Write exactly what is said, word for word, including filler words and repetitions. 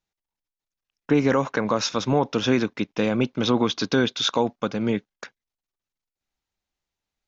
Kõige rohkem kasvas mootorsõidukite ja mitmesuguste tööstuskaupade müük.